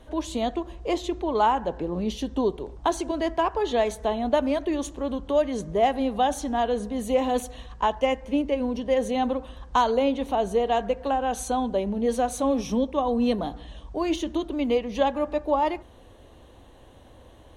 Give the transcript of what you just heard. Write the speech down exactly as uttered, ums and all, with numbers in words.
por cento estipulada pelo Instituto. A segunda etapa já está em andamento e os produtores devem vacinar as bezerras até trinta e um de dezembro, além de fazer a declaração da imunização junto ao I M A. O Instituto Mineiro de Agropecuária